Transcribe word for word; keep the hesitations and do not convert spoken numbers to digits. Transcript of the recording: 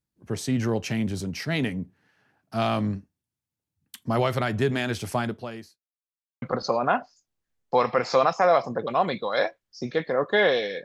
procedural changes in training. Um, my wife and I did manage to find a place. Personas, por persona sale bastante económico, ¿eh? Así que creo que